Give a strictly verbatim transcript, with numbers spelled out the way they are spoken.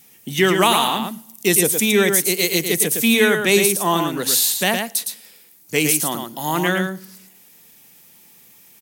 Yirah is a fear. It's, it, it, it's a fear based on respect, based on honor.